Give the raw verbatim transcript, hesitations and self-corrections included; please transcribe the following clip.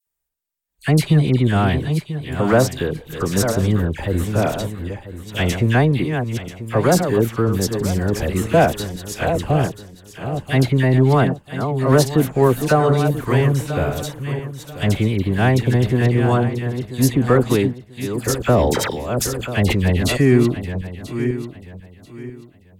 nineteen eighty-nine, arrested for misdemeanor petty theft. nineteen ninety, arrested for misdemeanor petty theft, second time. nineteen ninety-one, arrested for felony grand theft. nineteen eighty-nine to nineteen ninety-one, U C Berkeley, expelled. nineteen ninety-two,